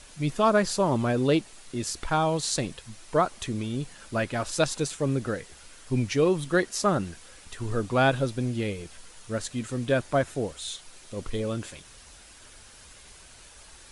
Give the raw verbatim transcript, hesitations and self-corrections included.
Methought I saw my late espoused saint brought to me like Alcestis from the grave, whom Jove's great son to her glad husband gave, rescued from death by force, though pale and faint.